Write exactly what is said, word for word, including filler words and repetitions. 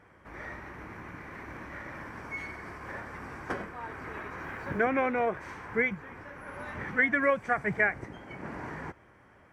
No, no, no. Read, read the Road Traffic Act.